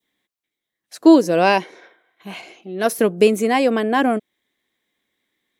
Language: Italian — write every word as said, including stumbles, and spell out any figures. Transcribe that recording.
Scusalo, eh. eh il nostro benzinaio Mannaro